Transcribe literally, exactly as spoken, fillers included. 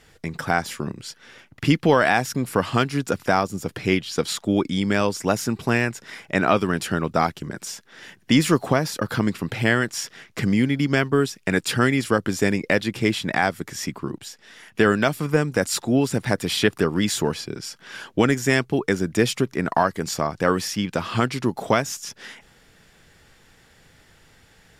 in classrooms. People are asking for hundreds of thousands of pages of school emails, lesson plans, and other internal documents. These requests are coming from parents, community members, and attorneys representing education advocacy groups. There are enough of them that schools have had to shift their resources. One example is a district in Arkansas that received one hundred requests